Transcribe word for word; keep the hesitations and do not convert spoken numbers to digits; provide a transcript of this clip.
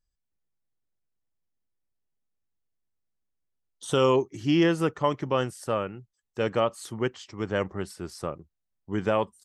So he is a concubine's son that got switched with Empress's son without